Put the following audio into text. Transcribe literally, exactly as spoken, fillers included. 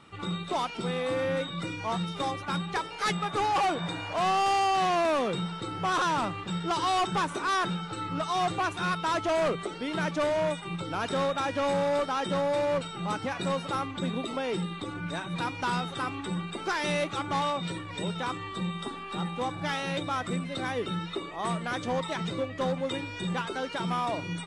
គាត់វិញអត់សងស្ដាំចាប់កាច់មកទូលអូយបាទល្អប៉ះស្អាតល្អប៉ះស្អាតដើរចូលពីណាចូលដើរចូលដើរចូលដើរចូលបាទធាក់ចូលស្ដាំពីគុកមេឃធាក់ស្ដាំដើរស្ដាំកែកអត់ដល់អូចាប់ចាប់ជាប់កែបាទធីមសិង្ហៃអូណាឈោទះជង្គង់ចូលមួយវិញចាក់ទៅចាក់មក